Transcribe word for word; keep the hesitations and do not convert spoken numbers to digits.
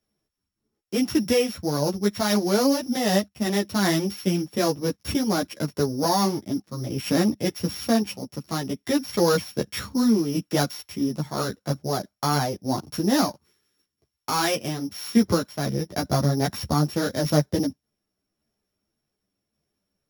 In today's world, which I will admit can at times seem filled with too much of the wrong information, it's essential to find a good source that truly gets to the heart of what I want to know. I am super excited about our next sponsor, as I've been a